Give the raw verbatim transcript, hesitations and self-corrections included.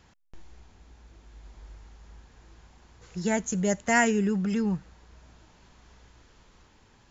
я тебя таю люблю